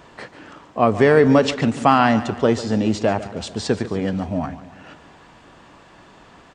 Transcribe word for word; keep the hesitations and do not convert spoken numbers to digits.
are very much confined to places in East Africa, specifically in the Horn.